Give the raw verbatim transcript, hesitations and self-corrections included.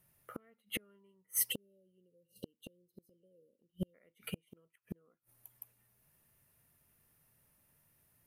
Prior to joining Strayer University, Jones was a lawyer and higher education entrepreneur.